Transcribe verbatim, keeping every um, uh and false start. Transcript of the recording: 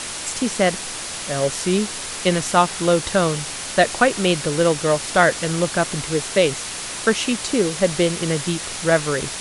he said, "Elsie," in a soft, low tone that quite made the little girl start and look up into his face, for she too had been in a deep reverie.